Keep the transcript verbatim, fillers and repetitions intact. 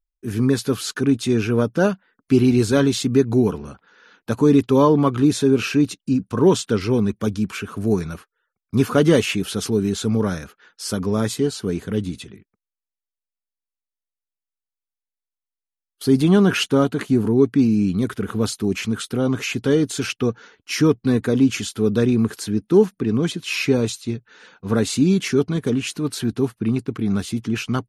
вместо вскрытия живота перерезали себе горло. Такой ритуал могли совершить и просто жены погибших воинов, не входящие в сословие самураев, с согласия своих родителей. В Соединенных Штатах, Европе и некоторых восточных странах считается, что четное количество даримых цветов приносит счастье. В России четное количество цветов принято приносить лишь на